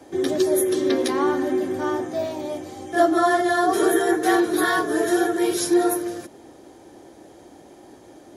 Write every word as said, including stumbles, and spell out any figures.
जो सस्ती राह दिखाते हैं, तो बोलो गुरु ब्रह्मा गुरु विष्णु।